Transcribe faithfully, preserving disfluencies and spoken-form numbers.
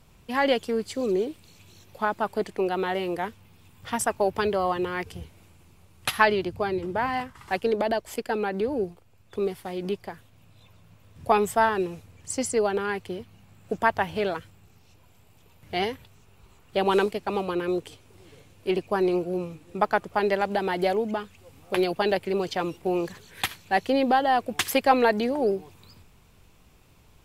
Hali ya kiuchumi kwa hapa kwetu Tungamalenga, hasa kwa upande wa wanawake, hali ilikuwa ni mbaya, lakini baada ya kufika mradi huu tumefaidika. Kwa mfano, sisi wanawake kupata hela eh, ya mwanamke kama mwanamke ilikuwa ni ngumu, mpaka tupande labda majaruba kwenye upande wa kilimo cha mpunga. Lakini baada ya kufika mradi huu